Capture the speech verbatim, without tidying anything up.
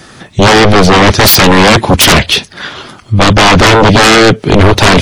یا وزارت صنایع کوچک و بعدا دیگه اینو